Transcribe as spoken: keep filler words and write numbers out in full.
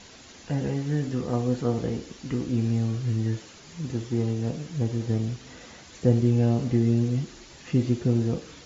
I rather do hours of like do email and just just be like that rather than standing out doing physical jobs.